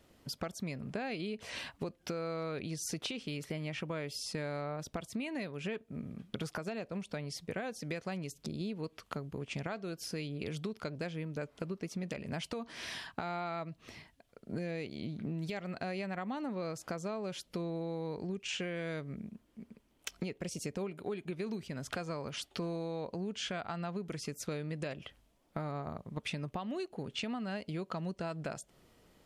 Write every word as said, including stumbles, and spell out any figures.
спортсменам, да, и вот э, из Чехии, если я не ошибаюсь, э, спортсмены уже рассказали о том, что они собираются, биатлонистки, и вот как бы очень радуются и ждут, когда же им дадут эти медали. На что э, Яна, Яна Романова сказала, что лучше... Нет, простите, это Ольга, Ольга Вилухина сказала, что лучше она выбросит свою медаль э, вообще на помойку, чем она ее кому-то отдаст.